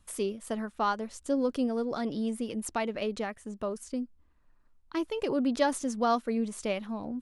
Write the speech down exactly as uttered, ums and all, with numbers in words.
"See," said her father, still looking a little uneasy in spite of Ajax's boasting. "I think it would be just as well for you to stay at home.